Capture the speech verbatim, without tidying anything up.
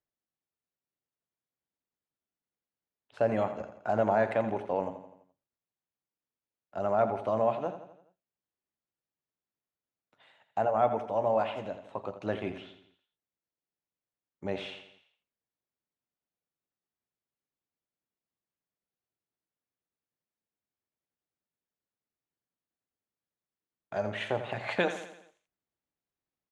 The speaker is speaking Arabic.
ثانية واحدة، أنا معايا كام برتقانة؟ أنا معايا برتقانة واحدة؟ أنا معايا برتقانة واحدة فقط لا غير. ماشي. أنا مش فاهم حاجة